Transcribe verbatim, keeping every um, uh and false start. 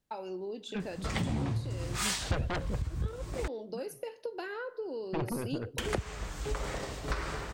Ah, ilúdica, tipo de Não, dois perturbados. E